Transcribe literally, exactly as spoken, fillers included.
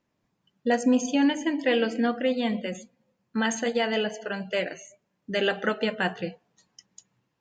Las misiones entre los no creyentes, más allá de las fronteras de la propia patria.